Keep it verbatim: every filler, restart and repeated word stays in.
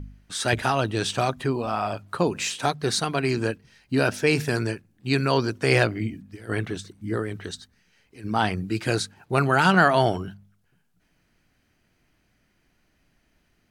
psychologist, talk to a coach, talk to somebody that you have faith in, that you know that they have their interest, your interest in mind. Because when we're on our own,